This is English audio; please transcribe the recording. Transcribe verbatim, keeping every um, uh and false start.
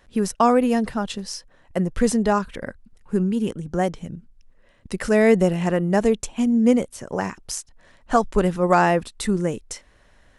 He was already unconscious, and the prison doctor, who immediately bled him, declared that had another ten minutes elapsed, help would have arrived too late.